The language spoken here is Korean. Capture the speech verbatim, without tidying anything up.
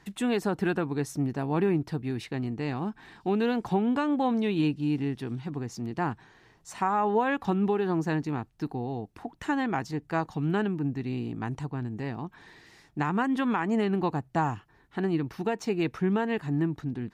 집중해서 들여다보겠습니다. 월요 인터뷰 시간인데요. 오늘은 건강보험료 얘기를 좀 해보겠습니다. 사월 건보료 정산을 지금 앞두고 폭탄을 맞을까 겁나는 분들이 많다고 하는데요. 나만 좀 많이 내는 것 같다 하는 이런 부가체계에 불만을 갖는 분들도